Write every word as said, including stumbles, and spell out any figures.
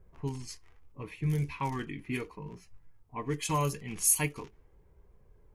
Examples of human-powered vehicles are rickshaws and cycle.